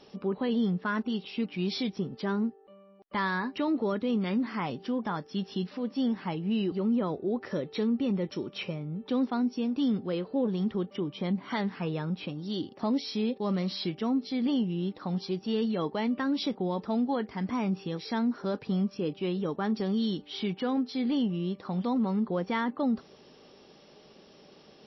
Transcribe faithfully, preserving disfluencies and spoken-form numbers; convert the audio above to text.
不会引发地区局势紧张。答：中国对南海诸岛及其附近海域拥有无可争辩的主权，中方坚定维护领土主权和海洋权益。同时，我们始终致力于同时接有关当事国通过谈判协商和平解决有关争议，始终致力于同东盟国家共同